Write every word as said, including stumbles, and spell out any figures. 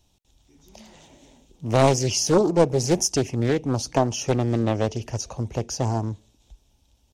Wer sich so über Besitz definiert, muss ganz schöne Minderwertigkeitskomplexe haben.